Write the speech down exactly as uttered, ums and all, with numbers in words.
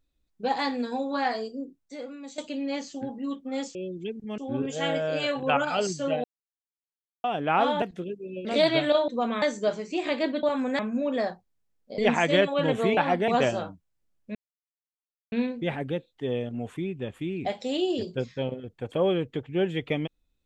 بقى ان هو مشاكل ناس وبيوت ناس غير من... ومش عارف ايه ورقص و... اه العرض ده غير غير اللي هو بتبقى مناسبه، ففي حاجات بتبقى معموله في حاجات مفيده، حاجات في حاجات مفيده فيه اكيد. التطور التكنولوجي كمان